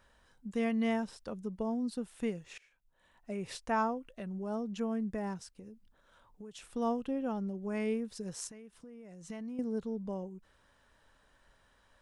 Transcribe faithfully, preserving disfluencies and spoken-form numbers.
their nest of the bones of fish, a stout and well-joined basket, which floated on the waves as safely as any little boat.